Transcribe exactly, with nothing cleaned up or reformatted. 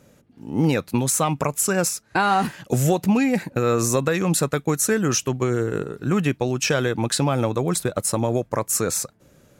Нет, но сам процесс. А. Вот мы э, задаемся такой целью, чтобы люди получали максимальное удовольствие от самого процесса.